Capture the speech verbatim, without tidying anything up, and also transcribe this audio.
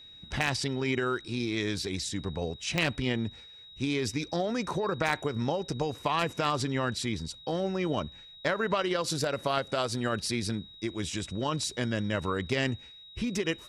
passing leader. He is a Super Bowl champion. He is the only quarterback with multiple five thousand yard seasons. Only one. Everybody else has had a five thousand yard season. It was just once and then never again. He did it